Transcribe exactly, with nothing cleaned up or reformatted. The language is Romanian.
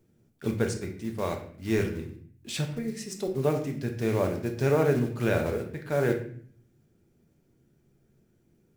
în perspectiva iernii. Și apoi există un alt tip de teroare, de teroare nucleară, pe care